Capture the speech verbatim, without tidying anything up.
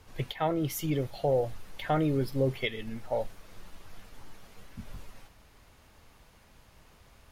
The county seat of Hull County was located in Hull.